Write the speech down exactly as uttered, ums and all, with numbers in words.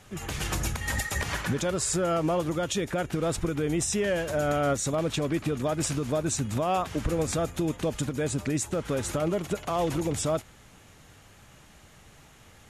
Večeras malo drugačije karte u rasporedu emisije. Sa vama ćemo biti od dvadeset do dvadeset dva. U prvom satu top četrdeset lista, to je standard, a u drugom satu